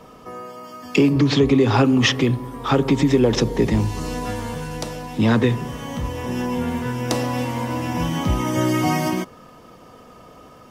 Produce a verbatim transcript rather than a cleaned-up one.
एक दूसरे के लिए हर मुश्किल, हर किसी से लड़ सकते थे हम, याद है?